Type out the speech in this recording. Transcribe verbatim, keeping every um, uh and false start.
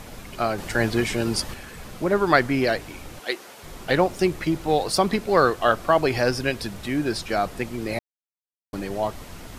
uh, transitions, whatever it might be. I, I, I don't think people. Some people are, are probably hesitant to do this job, thinking they have when they walk